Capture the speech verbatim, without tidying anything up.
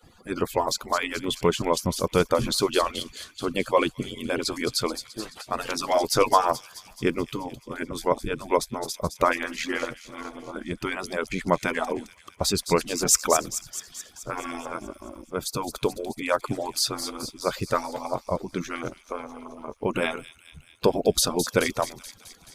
Hydroflask mají jednu společnou vlastnost a to je ta, že jsou dělaný z hodně kvalitní nerezové oceli. A nerezová ocel má jednu, tu, jednu, vlast, jednu vlastnost a ta je, že je to jeden z nejlepších materiálů, asi společně se sklem, ve vztahu k tomu, jak moc zachytává a udržuje odér toho obsahu, který tam